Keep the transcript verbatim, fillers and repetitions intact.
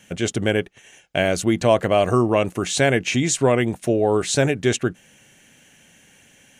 In just a minute, as we talk about her run for Senate, she's running for Senate District